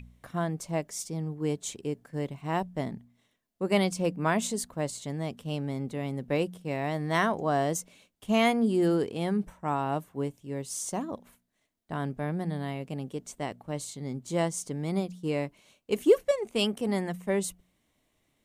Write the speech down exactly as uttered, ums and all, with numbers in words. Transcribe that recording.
context in which it could happen. We're going to take Marcia's question that came in during the break here, and that was, can you improv with yourself? Don Berman and I are going to get to that question in just a minute here. If you've been thinking in the first